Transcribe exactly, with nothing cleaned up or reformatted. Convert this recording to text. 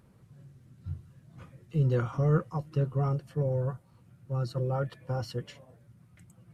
In the hall of the ground floor was a large passage.